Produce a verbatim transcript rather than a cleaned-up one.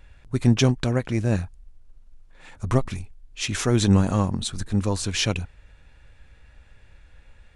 We can jump directly there." Abruptly, she froze in my arms with a convulsive shudder.